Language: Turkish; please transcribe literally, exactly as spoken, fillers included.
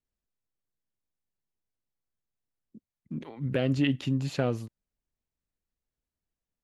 Bence ikinci şans.